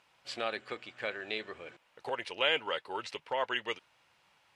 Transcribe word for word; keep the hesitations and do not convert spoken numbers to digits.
It's not a cookie-cutter neighborhood. According to land records, the property where the